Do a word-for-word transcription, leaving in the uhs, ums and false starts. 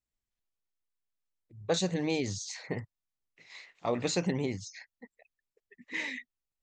باشا تلميذ او الباشا تلميذ.